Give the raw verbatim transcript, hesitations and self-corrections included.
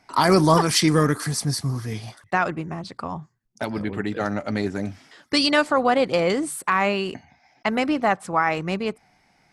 I would love if she wrote a Christmas movie. That would be magical. That would that be would pretty be. darn amazing. But, you know, for what it is, I, and maybe that's why, maybe it's